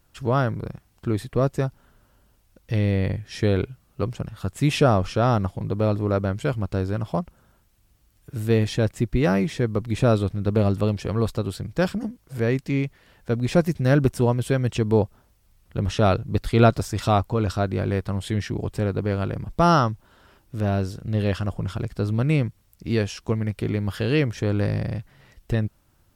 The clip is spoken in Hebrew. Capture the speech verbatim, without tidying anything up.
שבועיים, זה תלוי סיטואציה, אה, של, לא משנה, חצי שעה או שעה, אנחנו נדבר על זה אולי בהמשך, מתי זה נכון, ושהציפייה היא שבפגישה הזאת נדבר על דברים שהם לא סטטוסים טכניים, והייתי, והפגישה תתנהל בצורה מסוימת שבו, למשל, בתחילת השיחה כל אחד יעלה את הנושאים שהוא רוצה לדבר עליהם הפעם, ואז נראה איך אנחנו נחלק את הזמנים. יש כל מיני כלים אחרים של